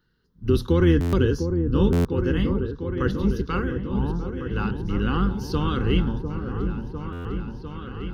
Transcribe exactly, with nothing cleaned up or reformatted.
Los corredores no podrán participar en la Milán-San Remo.